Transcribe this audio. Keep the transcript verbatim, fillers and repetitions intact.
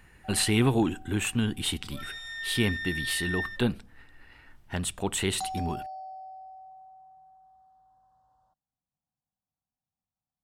Severud løsnede i sit liv. Kjempeviselåten. Hans protest imod